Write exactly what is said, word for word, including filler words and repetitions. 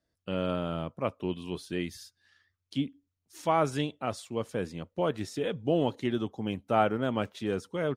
uh, para todos vocês que fazem a sua fezinha. Pode ser, é bom aquele documentário, né, Matias? Qual é o